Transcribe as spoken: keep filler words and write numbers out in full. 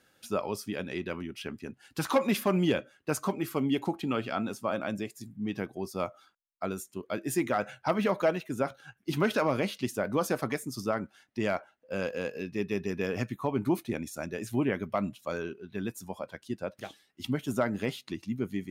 sah aus wie ein A E W-Champion. Das kommt nicht von mir. Das kommt nicht von mir. Guckt ihn euch an. Es war ein einundsechzig Meter großer, alles, ist egal. Habe ich auch gar nicht gesagt. Ich möchte aber rechtlich sein. Du hast ja vergessen zu sagen, der, äh, der, der, der, der Happy Corbin durfte ja nicht sein. Der ist, wurde ja gebannt, weil der letzte Woche attackiert hat. Ja. Ich möchte sagen, rechtlich, liebe W W